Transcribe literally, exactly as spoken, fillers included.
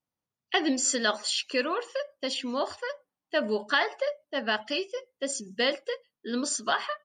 Ad mesleɣ tacekrurt, tacmuxt, tabuqalt, tabaqit, tasebbalt, lmesbeḥ.